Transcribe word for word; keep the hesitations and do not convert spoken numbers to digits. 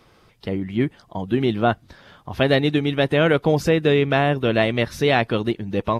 qui a eu lieu en deux mille vingt. En fin d'année deux mille vingt et un, le Conseil des maires de la M R C a accordé une dépense